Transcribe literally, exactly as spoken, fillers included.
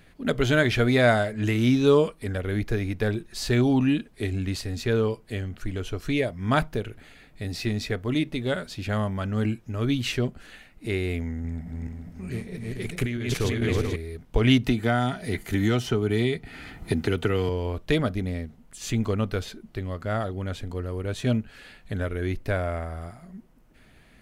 Una persona que yo había leído en la revista digital Seúl, es licenciado en filosofía, máster en ciencia política, se llama Manuel Novillo, eh, eh, escribe sobre eh, política, escribió sobre, entre otros temas, tiene cinco notas, tengo acá, algunas en colaboración en la revista